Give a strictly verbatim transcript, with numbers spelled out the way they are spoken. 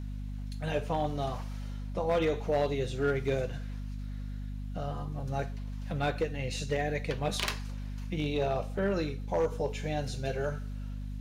and I found the, the audio quality is very good. Um, I'm not I'm not getting any static. It must be a fairly powerful transmitter.